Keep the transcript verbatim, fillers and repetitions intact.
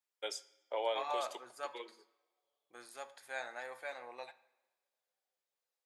بس هو اه الكوست بالظبط. بالظبط فعلا، ايوه فعلا والله.